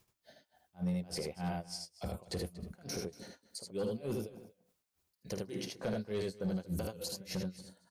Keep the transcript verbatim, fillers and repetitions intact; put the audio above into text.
and the embassy has a quite different countries. So we all know that the richest countries, the most developed nations,